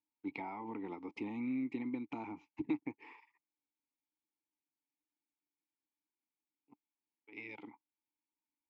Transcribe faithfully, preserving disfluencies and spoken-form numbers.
Picado porque las dos tienen, tienen ventajas. Ver.